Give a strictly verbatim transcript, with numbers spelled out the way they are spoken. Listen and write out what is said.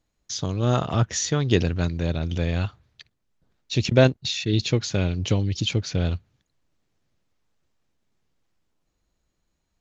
Sonra aksiyon gelir bende herhalde ya. Çünkü ben şeyi çok severim. John Wick'i çok severim.